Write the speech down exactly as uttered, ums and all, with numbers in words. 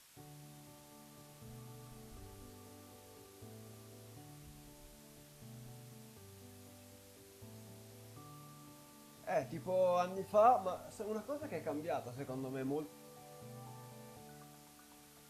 Eh, tipo anni fa, ma se- una cosa che è cambiata secondo me molto